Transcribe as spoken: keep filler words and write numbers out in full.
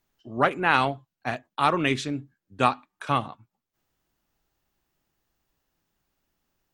right now at auto nation dot com.